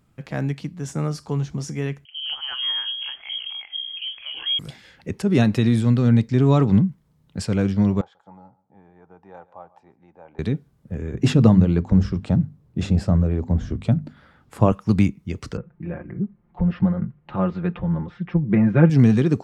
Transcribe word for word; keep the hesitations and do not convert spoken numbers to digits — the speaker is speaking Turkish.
kendi kitlesine nasıl konuşması gerektiği. E tabii yani televizyonda örnekleri var bunun. Mesela Cumhurbaşkanı e, ya da diğer parti liderleri e, iş adamlarıyla konuşurken, iş insanlarıyla konuşurken farklı bir yapıda ilerliyor. Konuşmanın tarzı ve tonlaması çok benzer cümleleri de